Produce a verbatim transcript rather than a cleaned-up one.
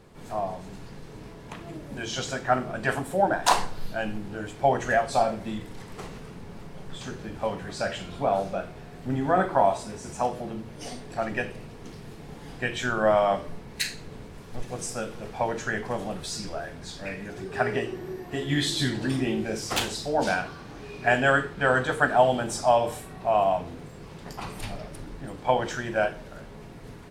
Um, there's just a kind of a different format here. And there's poetry outside of the strictly poetry section as well. But when you run across this, it's helpful to kind of get get your, uh, what's the, the poetry equivalent of sea legs, right? You have to kind of get, get used to reading this, this format. And there, there are different elements of um, uh, you know, poetry that